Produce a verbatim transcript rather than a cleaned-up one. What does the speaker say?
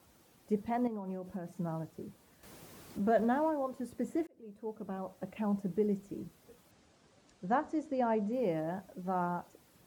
depending on your personality. But now I want to specifically talk about accountability. That is the idea that